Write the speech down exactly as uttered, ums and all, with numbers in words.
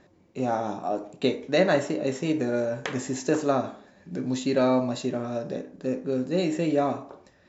ya okay then I say I say the the sisters lah the Mushira Mashira that that girl then he say ya